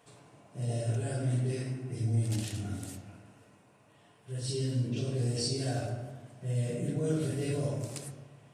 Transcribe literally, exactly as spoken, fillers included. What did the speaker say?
eh, realmente è muy emocionante. Recién yo le decía, eh, el vuelo que tengo